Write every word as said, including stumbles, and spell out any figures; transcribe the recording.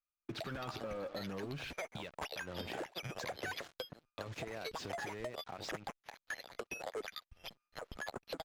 It's pronounced uh, Anoj. Yeah, Anoj. Exactly. Okay, yeah. So today I was thinking.